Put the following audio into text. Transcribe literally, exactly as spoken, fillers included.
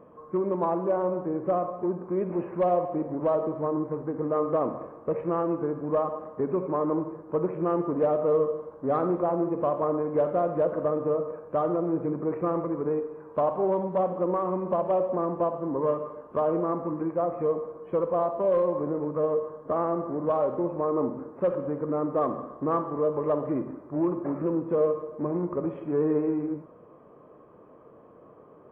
चूर्णमाल्यां ते सा पीत पुष्पा ते विवाहितुष्मानं सस्ते कल्याणतां दक्षिणां ते पुरा हेतुष्मानं प्रदक्षिणां कुर्यात् यानि कानि च पापानि ज्ञाता ज्ञातकृतां च तानि प्रदक्षिणां परिवदे पापोऽहं पापकर्माहं पापात्मां पापसम्भव त्रायिमां पुण्डरीकाक्ष शरपाप विनिर्मुक्त तां पूर्वा हेतुष्मानं सस्ते कल्याणतां नाम पूर्वा बगलामुखी पूर्ण पूजनं च महं करिष्ये।